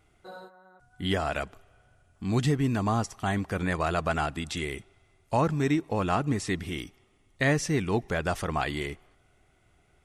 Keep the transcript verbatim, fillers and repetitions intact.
या रब, मुझे भी नमाज कायम करने वाला बना दीजिए और मेरी औलाद में से भी ऐसे लोग पैदा फरमाइए